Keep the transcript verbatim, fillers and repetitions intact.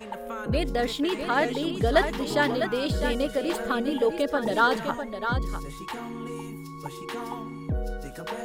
में दर्शनी थाह्र लेई गलत दिशा निर्देश देने करी स्थानी लोकें पर नाराज हा।